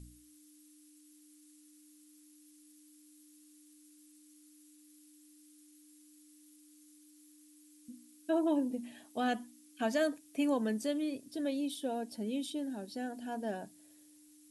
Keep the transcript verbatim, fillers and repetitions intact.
哦，对，哇，好像听我们这么这么一说，陈奕迅好像他的